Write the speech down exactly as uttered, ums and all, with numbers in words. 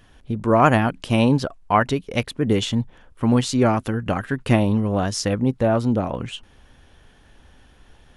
He brought out Kane's Arctic expedition, from which the author, Doctor Kane, realized seventy thousand dollars.